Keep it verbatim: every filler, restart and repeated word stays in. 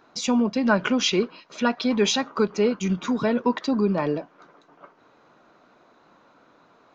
Surmontée d'un clocher, flanqué de chaque côté d'une tourelle octogonale.